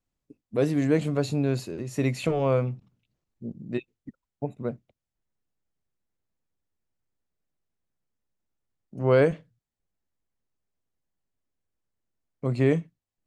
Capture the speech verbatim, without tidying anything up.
Vas-y, je veux bien que tu me fasses une sé- sélection euh, des... Ouais. Ouais, ok.